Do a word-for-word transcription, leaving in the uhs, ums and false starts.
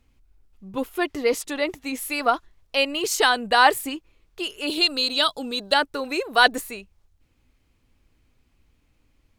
Buffet restaurant ਦੀ ਸੇਵਾ ਇੰਨੀ ਸ਼ਾਨਦਾਰ ਸੀ ਕੀ ਇਹ ਮੇਰੀਆਂ ਉਮੀਦਾਂ ਤੋਂ ਵੀ ਵੱਧ ਸੀ!